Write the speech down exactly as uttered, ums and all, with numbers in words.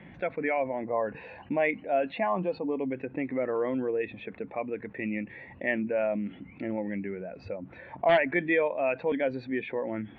stuff with the avant-garde might uh, challenge us a little bit to think about our own relationship to public opinion and um, and what we're going to do with that. So, all right, good deal. I uh, told you guys this would be a short one.